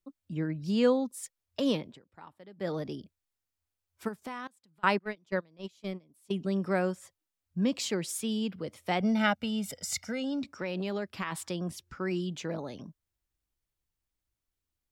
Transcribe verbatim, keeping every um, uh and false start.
your yields, and your profitability. For fast, vibrant germination and seedling growth, mix your seed with Fed and Happy's screened granular castings pre-drilling.